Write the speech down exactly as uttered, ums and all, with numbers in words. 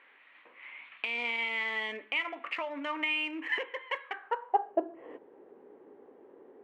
And Animal Control No Name.